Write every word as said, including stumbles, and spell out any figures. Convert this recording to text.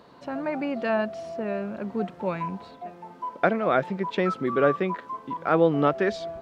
And maybe that's uh, a good point. I don't know, I think it changed me, but I think I will notice